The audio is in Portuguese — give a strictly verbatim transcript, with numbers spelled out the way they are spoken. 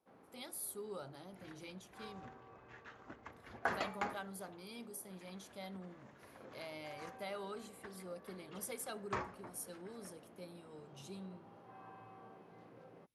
Tem a sua, né? Tem gente que, que vai encontrar nos amigos, tem gente que é no... É, eu até hoje fiz o, aquele... Não sei se é o grupo que você usa, que tem o Jim...